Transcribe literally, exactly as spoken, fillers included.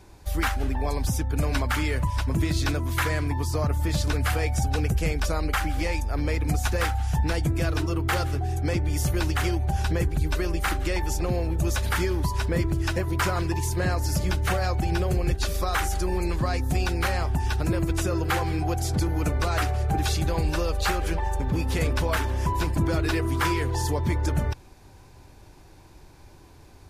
Frequently while I'm sipping on my beer. My vision of a family was artificial and fake, so when it came time to create, I made a mistake. Now you got a little brother, maybe it's really you. Maybe you really forgave us knowing we was confused. Maybe every time that he smiles it's you proudly knowing that your father's doing the right thing now. I never tell a woman what to do with her body, but if she don't love children, then we can't party. Think about it every year, so I picked up a